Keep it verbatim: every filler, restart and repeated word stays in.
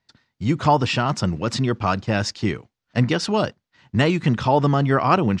You call the shots on what's in your podcast queue. And guess what? Now you can call them on your auto insurance